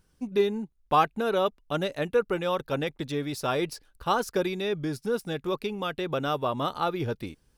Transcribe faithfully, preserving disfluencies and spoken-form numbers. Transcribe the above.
LinkedIn, PartnerUp અને entrepreneur connect જેવી sites ખાસ કરીને બિઝનેસ નેટવર્કિંગ માટે બનાવવામાં આવી હતી.